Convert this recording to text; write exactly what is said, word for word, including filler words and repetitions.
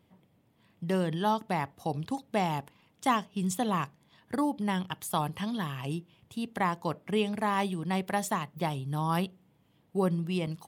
เดินลอกแบบผมทุกแบบจากหินสลักรูปนางอัปสรทั้งหลายที่ปรากฏเรียงรายอยู่ในปราสาทใหญ่น้อยวนเวียนโค